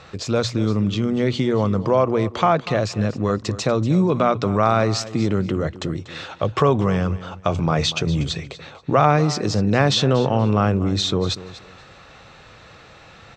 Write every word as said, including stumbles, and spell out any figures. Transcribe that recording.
It's Leslie Odom Junior here on the Broadway Podcast Network to tell you about the Rise Theater Directory, a program of Maestro Music. Rise is a national online resource